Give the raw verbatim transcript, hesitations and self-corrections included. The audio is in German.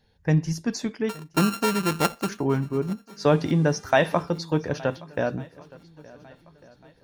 Wenn diesbezüglich Anträge doch gestohlen würden, sollte ihnen das Dreifache zurückerstattet werden.